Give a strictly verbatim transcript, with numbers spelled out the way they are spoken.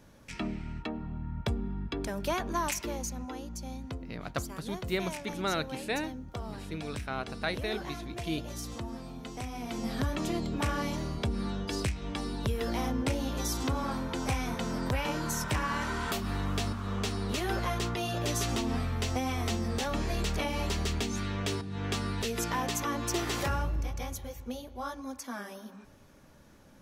אתה פשוט תהיה מספיק זמן על הכיסא, שימו לך את הטייטל בשביל כי Dance with me one more time.